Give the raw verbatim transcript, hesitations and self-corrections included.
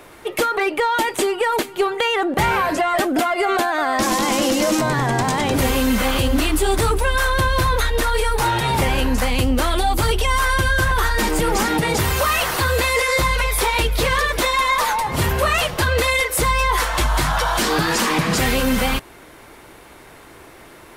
It could be good to you. You need a bad girl to blow your mind, your mind. Bang bang into the room. I know you want it. Bang bang all over you. I'll let you have it. Wait a minute, let me take you there. Wait a minute, tell you. Bang bang.